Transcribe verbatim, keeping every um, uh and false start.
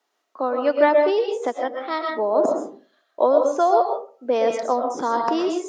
Choreography, second hand was also based on Satie's